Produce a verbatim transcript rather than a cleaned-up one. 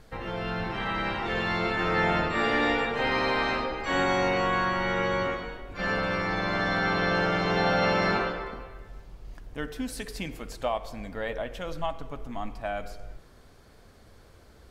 There are two sixteen foot stops in the grate. I chose not to put them on tabs.